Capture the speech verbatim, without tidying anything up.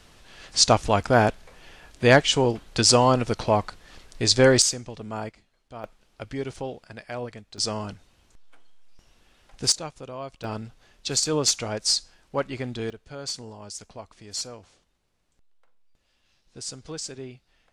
stuff like that. The actual design of the clock is very simple to make, but a beautiful and elegant design. The stuff that I've done just illustrates what you can do to personalize the clock for yourself. The simplicity